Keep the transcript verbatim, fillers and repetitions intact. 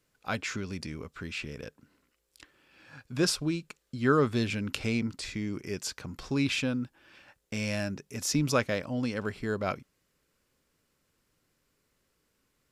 I truly do appreciate it. This week, Eurovision came to its completion, and it seems like I only ever hear about